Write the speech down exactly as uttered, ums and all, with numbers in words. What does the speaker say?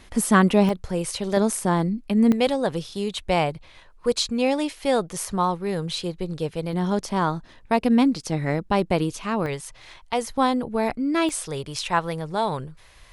Cassandra had placed her little son in the middle of a huge bed, which nearly filled the small room she had been given in a hotel recommended to her by Betty Towers as one where nice ladies traveling alone